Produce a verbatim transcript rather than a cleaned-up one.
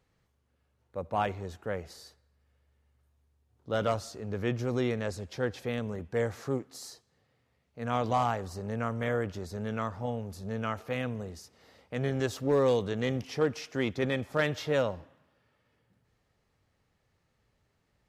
but by his grace. Let us individually and as a church family bear fruits in our lives and in our marriages and in our homes and in our families and in this world and in Church Street and in French Hill.